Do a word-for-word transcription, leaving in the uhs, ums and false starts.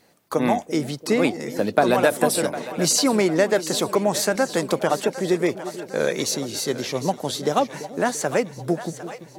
Comment mmh. éviter... Oui, ça n'est pas l'adaptation. Mais si on met l'adaptation, comment on s'adapte à une température plus élevée, euh, et c'est des changements considérables, là, ça va être beaucoup